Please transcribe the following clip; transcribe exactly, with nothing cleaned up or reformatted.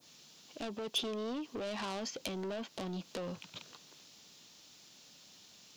Albertini, Warehouse, and Love Bonito.